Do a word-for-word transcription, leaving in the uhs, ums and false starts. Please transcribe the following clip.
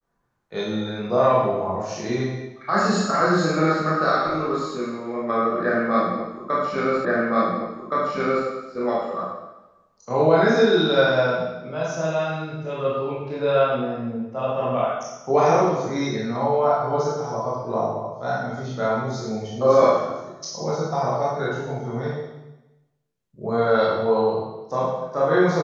اللي انضرب وما اعرفش ايه. حاسس حاسس ان انا سمعت عنه، بس ما ما- يعني ما ما فكرتش ان انا يعني ما ما فكرتش ان انا اسمعه بصراحة. هو نزل آه، مثلا تقدر تقول كده من ثلاثة أربعة. هو حلاوته في ايه؟ ان هو هو ست حلقات كله على بعض، فاهم؟ مفيش بقى موسم ومش موسم اه. ومش عارف ايه، هو ست حلقات كده تشوفهم في يومين. و... و... طب طب ايه